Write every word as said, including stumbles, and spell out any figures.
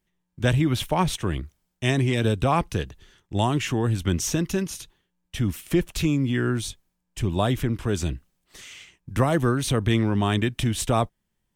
that he was fostering and he had adopted. Longshore has been sentenced to fifteen years to life in prison. Drivers are being reminded to stop